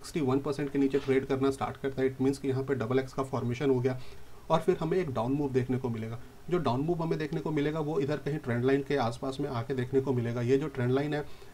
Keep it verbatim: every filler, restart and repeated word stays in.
Sixty one percent के नीचे trade करना स्टार्ट करता है, इट मीन्स कि यहाँ पे डबल एक्स का फॉर्मेशन हो गया और फिर हमें एक डाउन मूव देखने को मिलेगा। जो डाउन मूव हमें देखने को मिलेगा वो इधर कहीं ट्रेंड लाइन के आसपास में आके देखने को मिलेगा। ये जो ट्रेंड लाइन है